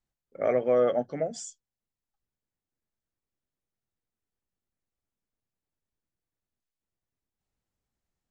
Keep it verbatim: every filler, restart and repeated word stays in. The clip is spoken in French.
Alors, euh, on commence?